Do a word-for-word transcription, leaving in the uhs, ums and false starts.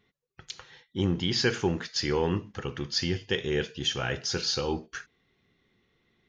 In dieser Funktion produzierte er die Schweizer Soap